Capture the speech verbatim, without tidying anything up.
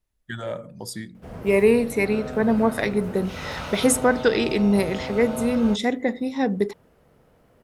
كده بسيط. يا ريت يا ريت، وانا موافقة جدا. بحيث برضو ايه ان الحاجات دي المشاركة فيها